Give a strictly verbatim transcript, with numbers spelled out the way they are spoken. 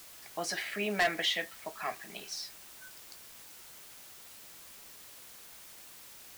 was a free membership for companies.